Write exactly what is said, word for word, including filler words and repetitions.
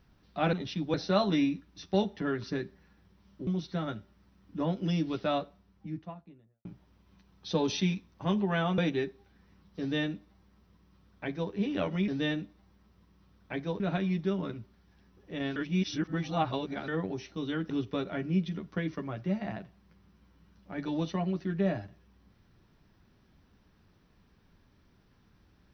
And she, Wesley spoke to her and said, almost done. Don't leave without you talking to him. So she hung around, waited, and then I go, hey, Irene, and then I go, how you doing? And she goes, everything goes, but I need you to pray for my dad. I go, what's wrong with your dad?